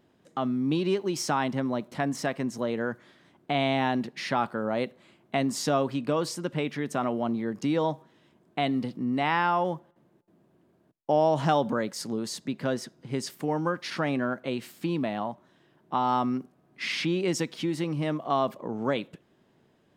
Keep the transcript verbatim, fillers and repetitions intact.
immediately signed him like ten seconds later, and shocker, right? And so he goes to the Patriots on a one-year deal, and now all hell breaks loose because his former trainer, a female, um, she is accusing him of rape.